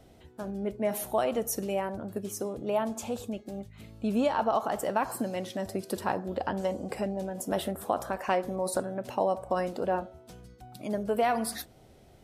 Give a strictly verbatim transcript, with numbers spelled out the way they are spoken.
ähm, mit mehr Freude zu lernen und wirklich so Lerntechniken, die wir aber auch als erwachsene Menschen natürlich total gut anwenden können, wenn man zum Beispiel einen Vortrag halten muss oder eine PowerPoint oder in einem Bewerbungsgespräch